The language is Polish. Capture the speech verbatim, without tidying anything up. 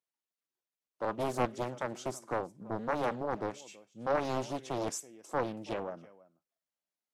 Tobie zawdzięczam wszystko, bo moja młodość, moje życie jest Twoim dziełem.